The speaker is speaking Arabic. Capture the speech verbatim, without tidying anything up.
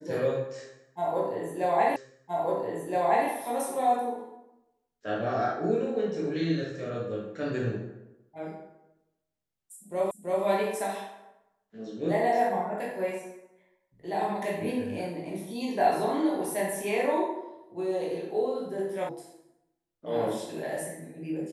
آه، قُل إذ لو عارف آه، قُل إذ لو عارف خلاص قُل على طول. طب أ قوله وأنتِ قولي لي الاختيارات برضه، كام بنوك؟ حلو، برافو، برافو عليك صح. لا، لا، مضبوط؟ لأ معلوماتك كويسة. لأ هم كاتبين إمم. إن Enfield أظن وSan Siro والOld Trafford. ما إمم. أعرفش الأسامي الغريبة دي.